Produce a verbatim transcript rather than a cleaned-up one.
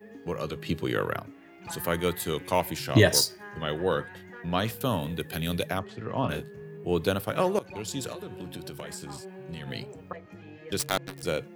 what other people you're around. So if I go to a coffee shop yes. or my work, my phone, depending on the apps that are on it, will identify, oh, look, there's these other Bluetooth devices near me. Just happens that